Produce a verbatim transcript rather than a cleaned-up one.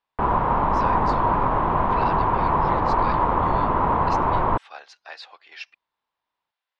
Sein Sohn Wladimir Goretzka Junior ist ebenfalls Eishockeyspieler.